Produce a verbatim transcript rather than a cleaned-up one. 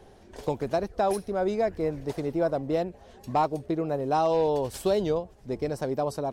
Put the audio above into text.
Concretar esta última viga que en definitiva también va a cumplir un anhelado sueño de quienes habitamos en la